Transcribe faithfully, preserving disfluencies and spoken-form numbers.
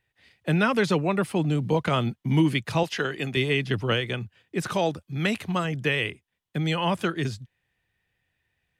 And now there's a wonderful new book on movie culture in the age of Reagan. It's called Make My Day, and the author is